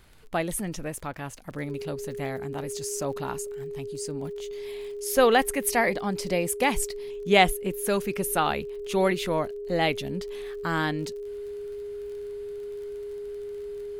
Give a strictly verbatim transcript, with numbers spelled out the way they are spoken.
by listening to this podcast are bringing me closer there, and that is just so class, and thank you so much. So let's get started on today's guest. Yes, it's Sophie Kasai, Geordie Shore legend, and